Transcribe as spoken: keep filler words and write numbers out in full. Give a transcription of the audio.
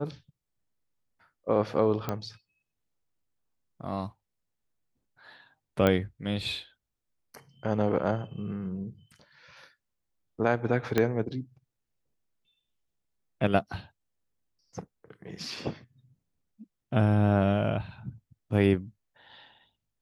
اه، في أول خمسة. اه طيب ماشي. أنا بقى مم، اللاعب بتاعك في ريال مدريد؟ لا. ماشي. آه طيب